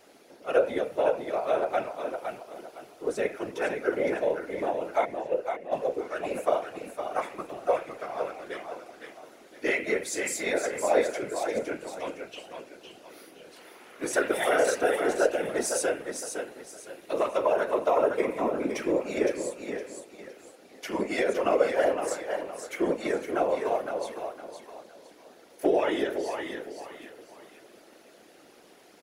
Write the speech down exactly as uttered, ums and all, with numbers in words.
was a contemporary of Imam Abu Hanifa, rahmatullahi ta'ala alayhi. They gave sincere advice to the students. They said the first step is that you listen. Allah tabarak wa ta'ala gave you two ears. Two ears on our hands, two ears on our hearts. Four ears.